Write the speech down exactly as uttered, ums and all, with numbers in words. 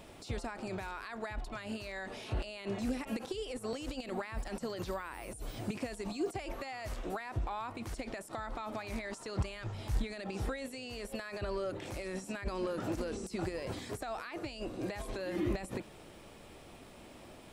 You're talking about, I wrapped my hair, and you ha the key is leaving it wrapped until it dries, because if you take that wrap off, if you take that scarf off while your hair is still damp, you're gonna be frizzy. It's not gonna look it's not gonna look look too good. So I think that's the that's the